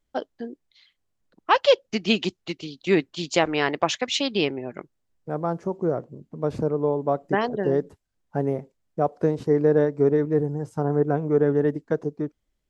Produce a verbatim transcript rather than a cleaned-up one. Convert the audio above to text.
Hak etti diye gitti diye, diyor, diyeceğim yani. Başka bir şey diyemiyorum. Ya ben çok uyardım. Başarılı ol, bak Ben dikkat de et. Hani yaptığın şeylere, görevlerine, sana verilen görevlere dikkat et diyor.